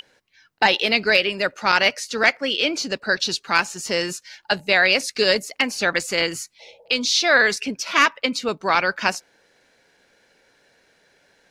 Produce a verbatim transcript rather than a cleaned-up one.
by integrating their products directly into the purchase processes of various goods and services. Insurers can tap into a broader customer